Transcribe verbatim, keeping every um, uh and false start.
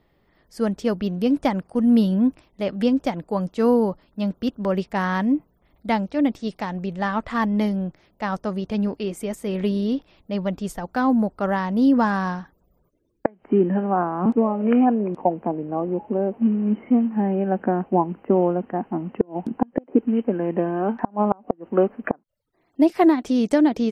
ส่วนเที่ยวบินเวียงจันทน์คุนหมิงและเวียงจันทน์กวางโจวยังปิดบริการดังเจ้าหน้าที่การบินลาวท่านหนึ่งกล่าวต่อวิทยุเอเชียเสรีในวันที่ยี่สิบเก้ามกราคมนี้ว่าไปจีนหั่นว่าช่วงนี้หั่นของการบินลาวยกเลิกมีเซี่ยงไฮ้แล้วก็หวังโจวแล้วก็หางโจวตั้งแต่ทริปนี้ไปเลยเด้อทางว่าลาวก็ยกเลิกคือกันในขณะที่เจ้าหน้าที่